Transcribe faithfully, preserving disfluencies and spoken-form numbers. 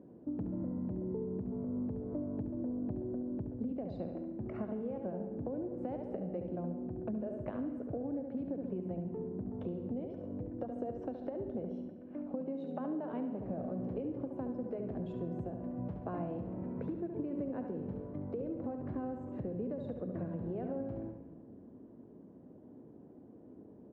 Leadership, Karriere und Selbstentwicklung und das ganz ohne People-Pleasing. Geht nicht? Doch selbstverständlich. Hol dir spannende Einblicke und interessante Denkanstöße bei People Pleasing A D, dem Podcast für Leadership und Karriere